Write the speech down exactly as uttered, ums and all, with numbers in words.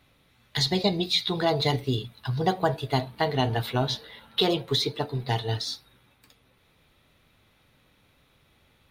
Es veia enmig d'un gran jardí, amb una quantitat tan gran de flors que era impossible comptar-les.